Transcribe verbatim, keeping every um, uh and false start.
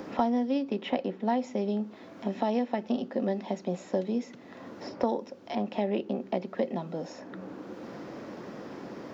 Finally, they check if life-saving and firefighting equipment has been serviced, stored, and carried in adequate numbers.